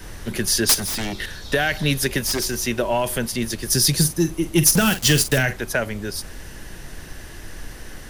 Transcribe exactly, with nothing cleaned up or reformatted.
consistency. Dak needs a consistency. The offense needs a consistency because it's not just Dak that's having this